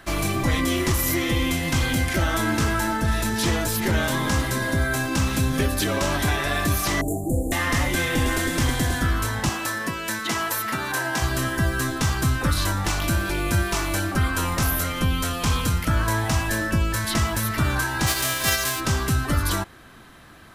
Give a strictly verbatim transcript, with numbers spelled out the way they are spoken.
When you see me come, just come, lift your hands to I am. Just come, worship the King. When you see me come, just come, lift your